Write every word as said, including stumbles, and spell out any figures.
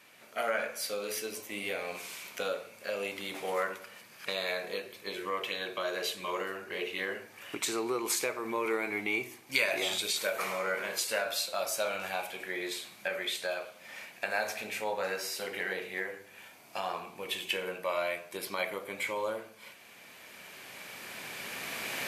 Alright, so this is the, um, the L E D board, and it is rotated by this motor right here. Which is a little stepper motor underneath? Yeah, it's yeah. just a stepper motor, and it steps uh, seven and a half degrees every step. And that's controlled by this circuit right here, um, which is driven by this microcontroller.